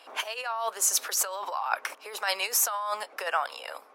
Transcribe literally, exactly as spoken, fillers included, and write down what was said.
Hey y'all, this is Priscilla Block. Here's my new song, Good on You.